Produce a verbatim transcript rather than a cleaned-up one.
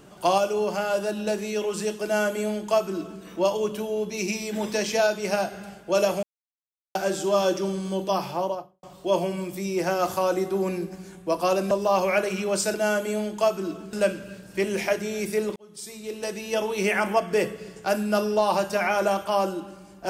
قالوا هذا الذي رزقنا من قبل وأتوا به متشابها ولهم أزواج مطهرة وهم فيها خالدون. وقال صلى الله عليه وسلم من قبل في الحديث القدسي الذي يرويه عن ربه أن الله تعالى قال: